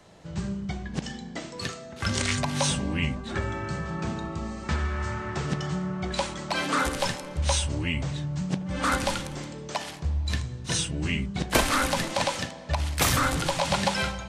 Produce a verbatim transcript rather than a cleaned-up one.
Sweet. Sweet. Sweet.